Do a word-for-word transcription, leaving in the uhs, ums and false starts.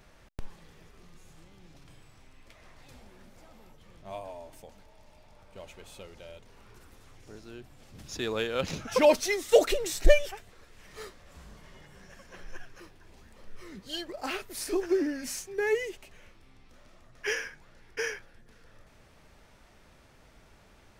Oh, fuck. Josh, we're so dead. Where is he? See you later. Josh, you fucking snake! You absolute snake!